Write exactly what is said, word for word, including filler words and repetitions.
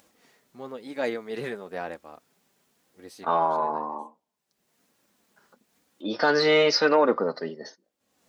もの以外を見れるのであれば嬉しいかもしれないです。いい感じにそういう能力だといいですね。